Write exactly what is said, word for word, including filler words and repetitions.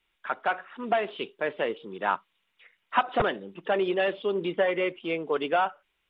각각 한 발씩 발사했습니다. 합참은 북한이 이날 쏜 미사일의 비행거리가